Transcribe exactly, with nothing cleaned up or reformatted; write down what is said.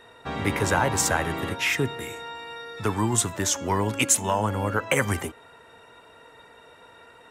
Because I decided that it should be. The rules of this world, its law and order, everything.